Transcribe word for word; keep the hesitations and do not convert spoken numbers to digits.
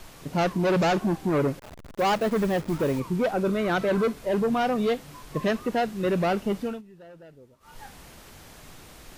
साथ मेरे बाल खींच नहीं हो रहे, तो आप ऐसे डिफेंस नहीं करेंगे, ठीक है। अगर मैं यहाँ पे एल्बो एल्बो मार रहा हूँ, ये डिफेंस के साथ मेरे बाल खींच रहे, मुझे ज्यादा दर्द होगा।